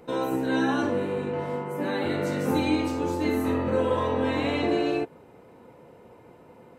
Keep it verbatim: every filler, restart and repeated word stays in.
Australii, znaje cię